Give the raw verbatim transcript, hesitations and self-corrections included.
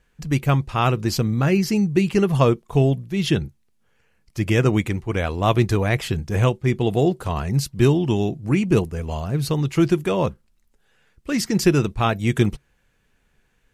to become part of this amazing beacon of hope called Vision. Together we can put our love into action to help people of all kinds build or rebuild their lives on the truth of God. Please consider the part you can play.